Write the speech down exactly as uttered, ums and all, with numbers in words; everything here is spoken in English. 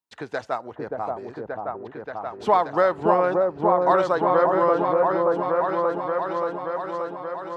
because that's not what hip hop is. That's not what hip hop is. So I rev run artists like Rev Run.